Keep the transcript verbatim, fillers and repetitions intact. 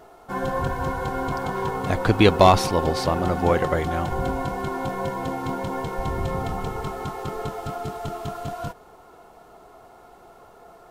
That could be a boss level, so I'm going to avoid it right now.